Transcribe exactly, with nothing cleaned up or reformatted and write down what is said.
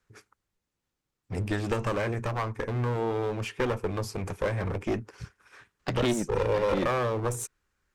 الجيش ده طالع لي طبعا كأنه مشكلة في النص، انت فاهم اكيد. بس اكيد اه, اكيد. آه بس